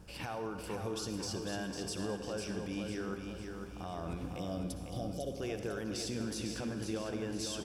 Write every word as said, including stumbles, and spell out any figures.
Howard, for hosting this event. It's a real pleasure to be here. Um, and parenthetically, if there are any students who come into the audience